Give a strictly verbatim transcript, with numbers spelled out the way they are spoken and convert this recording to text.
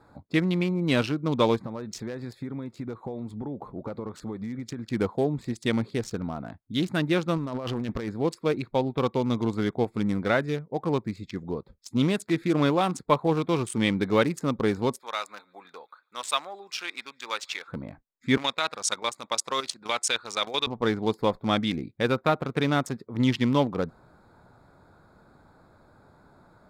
Тем не менее, неожиданно удалось наладить связи с фирмой Tida Holmes Brook, у которых свой двигатель Tida Holmes системы Хессельмана. Есть надежда на налаживание производства их полуторатонных грузовиков в Ленинграде около тысячи в год. С немецкой фирмой Lanz, похоже, тоже сумеем договориться на производство разных бульдог. Но само лучше идут дела с чехами. Фирма Татра согласна построить два цеха завода по производству автомобилей. Это Татра тринадцать в Нижнем Новгороде.